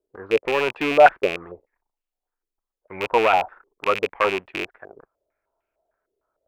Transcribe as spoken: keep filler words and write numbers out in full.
There's a thorn or two left on me. And with a laugh, Blood departed to his cavern.